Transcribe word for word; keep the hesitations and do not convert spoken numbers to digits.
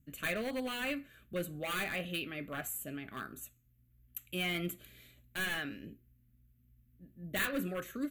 The title of the live was Why I Hate My Breasts and My Arms. And um, that was more truthful